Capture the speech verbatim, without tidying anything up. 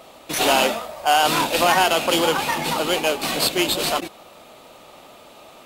Today. Um, if I had, I probably would have written a, a speech or something.